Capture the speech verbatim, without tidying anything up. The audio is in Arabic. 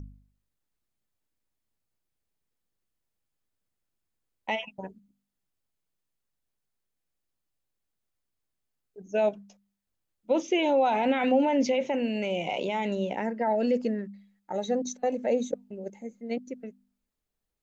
ايوه بالظبط. بصي، هو انا عموما شايفه ان، يعني هرجع اقول لك ان علشان تشتغلي في اي شغل وتحسي ان انت